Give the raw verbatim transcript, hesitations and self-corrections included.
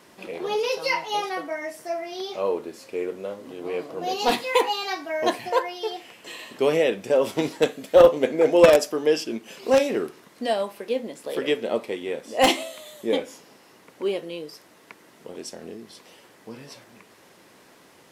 Caleb. When is your anniversary? Oh, does Caleb know? Do we have permission? When is your anniversary? Go ahead and tell them, tell them, and then we'll ask permission later. No, forgiveness later. Forgiveness. Okay, yes. Yes. We have news. What is our news? What is our news?